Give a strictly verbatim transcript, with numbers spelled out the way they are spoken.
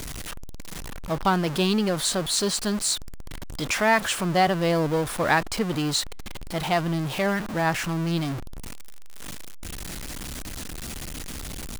upon the gaining of subsistence detracts from that available for activities that have an inherent rational meaning.